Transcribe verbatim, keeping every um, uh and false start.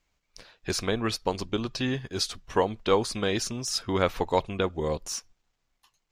His main responsibility is to prompt those Masons who have forgotten their words.